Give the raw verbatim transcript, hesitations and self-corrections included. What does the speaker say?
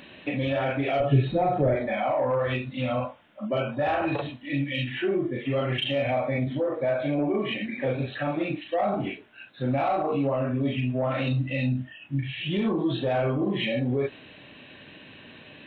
It may not be up to snuff right now, or it, you know, but that is, in, in truth, if you understand how things work, that's an illusion because it's coming from you. So now what you want to do is you want to in, in, infuse that illusion with